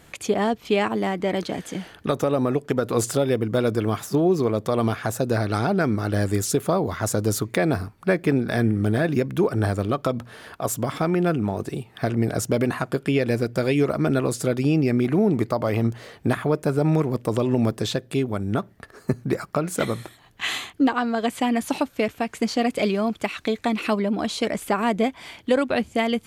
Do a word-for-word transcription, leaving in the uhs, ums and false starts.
اكتئاب في أعلى درجاته. لطالما لقبت أستراليا بالبلد المحظوظ ولطالما حسدها العالم على هذه الصفة وحسد سكانها، لكن الآن منال يبدو أن هذا اللقب أصبح من الماضي. هل من أسباب حقيقية لهذا التغير أم أن الأستراليين يميلون بطبعهم نحو التذمر والتظلم والتشكي والنق لأقل سبب؟ نعم غسانة، صحف فيرفاكس نشرت اليوم تحقيقا حول مؤشر السعادة للربع الثالث